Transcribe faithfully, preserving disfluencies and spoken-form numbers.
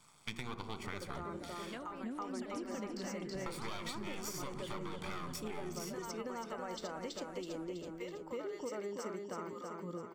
you think about the whole transfer? குரல் குரலில் சிரித்தான் குரு.